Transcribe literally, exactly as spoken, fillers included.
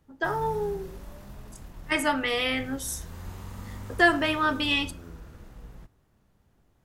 Então, mais ou menos. Também um ambiente